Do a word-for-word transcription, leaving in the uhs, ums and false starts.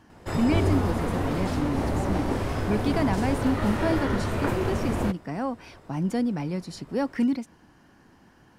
그늘진 곳에서 말려주는 게 좋습니다. 물기가 남아있으면 곰팡이가 더 쉽게 생길 수 있으니까요. 완전히 말려주시고요. 그늘에서